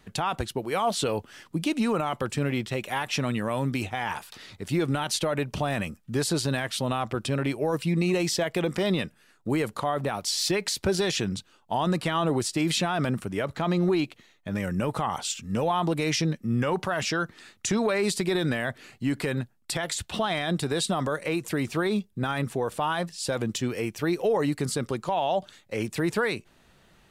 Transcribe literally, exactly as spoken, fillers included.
topics, but we also, we give you an opportunity to take action on your own behalf. If you have not started planning, this is an excellent opportunity, or if you need a second opinion, we have carved out six positions on the calendar with Steve Shyman for the upcoming week, and they are no cost, no obligation, no pressure. Two ways to get in there. You can text PLAN to this number, eight three three, nine four five, seven two eight three, or you can simply call eight three three,